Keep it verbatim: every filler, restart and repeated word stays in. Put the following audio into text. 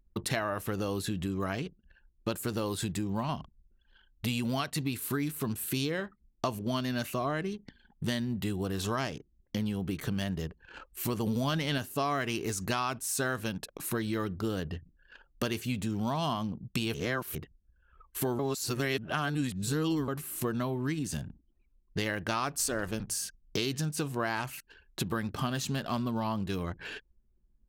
terror for those who do right, but for those who do wrong. Do you want to be free from fear of one in authority? Then do what is right, and you will be commended. For the one in authority is God's servant for your good. But if you do wrong, be afraid. For for no reason. They are God's servants, agents of wrath, to bring punishment on the wrongdoer.